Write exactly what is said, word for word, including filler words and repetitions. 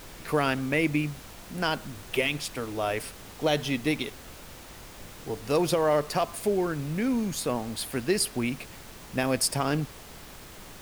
Crime maybe, not gangster life. Glad you dig it. Well, those are our top four new songs for this week. Now it's time